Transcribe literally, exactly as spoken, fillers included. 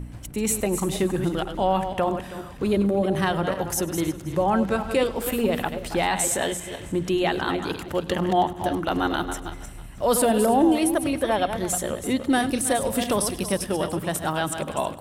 Den kom tjugohundraarton och genom åren här har det också blivit barnböcker och flera pjäser. Meddelan gick på Dramaten bland annat. Och så en lång lista på litterära priser och utmärkelser och förstås, vilket jag tror att de flesta har ganska bra